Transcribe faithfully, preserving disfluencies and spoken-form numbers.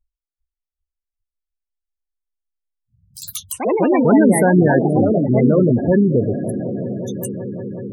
Wannan saniya ce mai launin fari da baki.